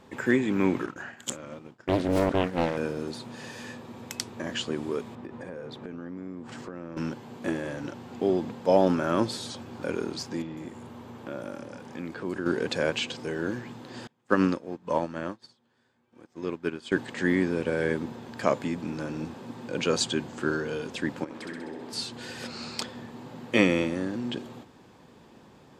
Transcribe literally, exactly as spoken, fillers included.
The Crazy Motor. Uh, the Crazy Motor has actually what has been removed from an old ball mouse. That is the uh, encoder attached there from the old ball mouse, with a little bit of circuitry that I copied and then adjusted for uh, three point three volts. And